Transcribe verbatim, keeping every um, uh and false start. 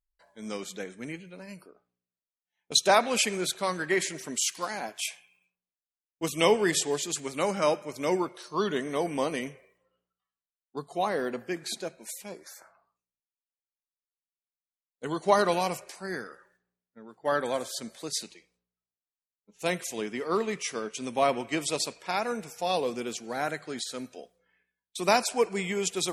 in those days. We needed an anchor. Establishing this congregation from scratch, with no resources, with no help, with no recruiting, no money, required a big step of faith. It required a lot of prayer. It required a lot of simplicity. And thankfully, the early church in the Bible gives us a pattern to follow that is radically simple. So that's what we used as a